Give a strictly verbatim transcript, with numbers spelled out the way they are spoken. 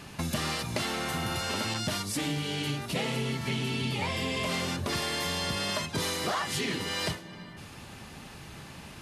C K V A loves you.